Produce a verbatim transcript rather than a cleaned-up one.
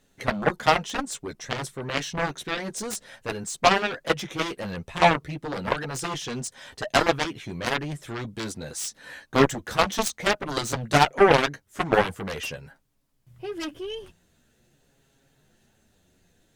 Become more conscious with transformational experiences that inspire, educate, and empower people and organizations to elevate humanity through business. Go to conscious capitalism dot org for more information. Hey, Vicki.